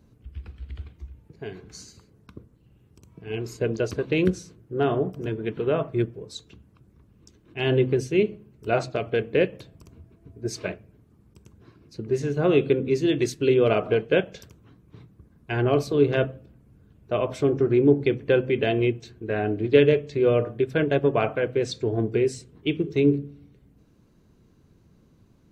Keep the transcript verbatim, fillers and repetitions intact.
Thanks. And save the settings. Now navigate to the view post, and you can see last update date this time. So this is how you can easily display your update date. And also we have the option to remove capital P dang it, then redirect your different type of archive page to home page. If you think